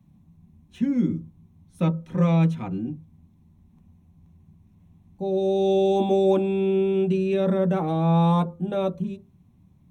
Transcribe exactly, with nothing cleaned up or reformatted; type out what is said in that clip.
ชื่อศรัทธาฉันท์โกมลเดียรดาษนาทิ